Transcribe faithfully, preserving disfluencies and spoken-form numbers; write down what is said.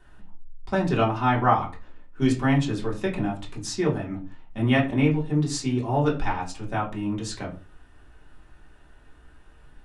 Planted on a high rock, whose branches were thick enough to conceal him, and yet enabled him to see all that passed without being discovered.